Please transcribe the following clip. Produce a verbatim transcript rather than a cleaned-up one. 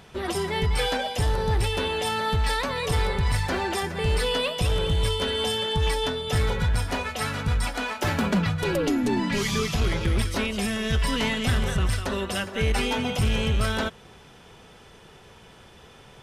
तेरी दीवार